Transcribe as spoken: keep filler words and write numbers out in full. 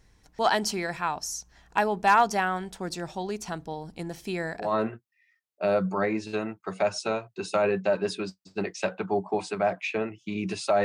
will enter your house. I will bow down towards your holy temple in the fear of... One uh, brazen professor decided that this was an acceptable course of action. He decided